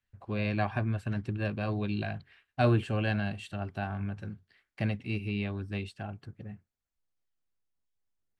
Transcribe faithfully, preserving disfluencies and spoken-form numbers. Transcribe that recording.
ولو حابب مثلا تبدأ بأول أول شغلانة اشتغلتها عامة، كانت إيه هي وإزاي اشتغلت وكده.